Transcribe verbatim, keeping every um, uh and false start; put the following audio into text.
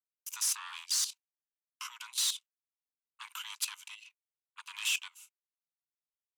the size, prudence, and creativity, and initiative